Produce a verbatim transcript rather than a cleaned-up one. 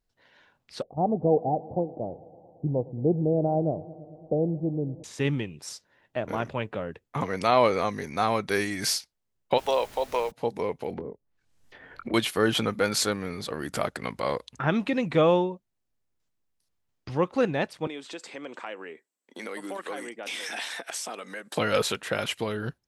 So I'm going to go at point guard. The most mid-man I know. Benjamin Simmons at my point guard. I mean, now, I mean, nowadays, hold up, hold up, hold up, hold up. Which version of Ben Simmons are we talking about? I'm going to go Brooklyn Nets when he was just him and Kyrie. You know, he Before was Kyrie got there. That's not a mid player, that's a trash player.